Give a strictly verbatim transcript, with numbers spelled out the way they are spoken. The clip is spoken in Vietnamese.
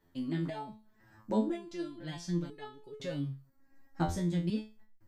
Năm đầu, bốn bên trường là sân vận động của trường. Học sinh cho biết